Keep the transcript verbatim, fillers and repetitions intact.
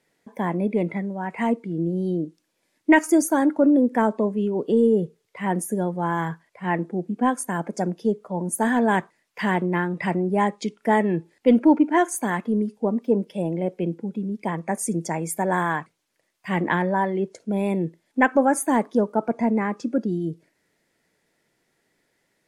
การในเดือนธันวาท้ายปีนี้นักเชี่ยวชาญคนหนึ่งกล่าวต่อ วี โอ เอ ท่านเชื่อว่าท่านผู้พิพากษาประจำเขตของสหรัฐท่านนางธัญญาจุดกันเป็นผู้พิพากษาที่มีความเข้มแข็งและเป็นผู้ที่มีการตัดสินใจฉลาดท่านอาลาลิทแมนนักประวัติศาสตร์เกี่ยวกับประธานาธิบดี